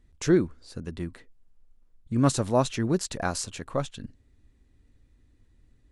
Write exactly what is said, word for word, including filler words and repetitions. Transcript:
"True," said the Duke. "You must have lost your wits to ask such a question."